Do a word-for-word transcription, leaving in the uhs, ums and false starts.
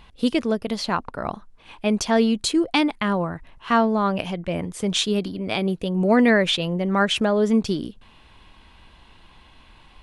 He could look at a shop girl and tell you to an hour how long it had been since she had eaten anything more nourishing than marshmallows and tea.